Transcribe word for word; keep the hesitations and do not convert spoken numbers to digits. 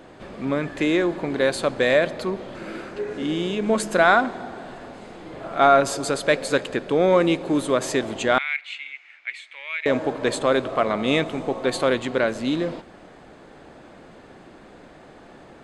Manter o Congresso aberto e mostrar as, os aspectos arquitetônicos, o acervo de arte, a história, um pouco da história do Parlamento, um pouco da história de Brasília.